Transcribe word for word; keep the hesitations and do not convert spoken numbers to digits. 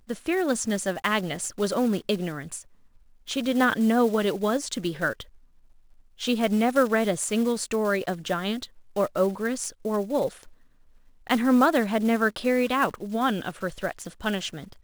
The fearlessness of Agnes was only ignorance. She did not know what it was to be hurt. She had never read a single story of giant or ogress or wolf, and her mother had never carried out one of her threats of punishment.